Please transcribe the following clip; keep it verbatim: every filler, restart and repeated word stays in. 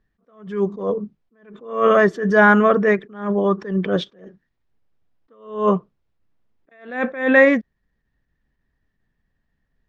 तो जू को मेरे को ऐसे जानवर देखना बहुत इंटरेस्ट है। तो पहले पहले ही